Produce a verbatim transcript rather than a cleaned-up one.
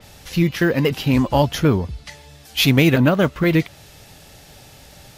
future, and it came all true. She made another prediction.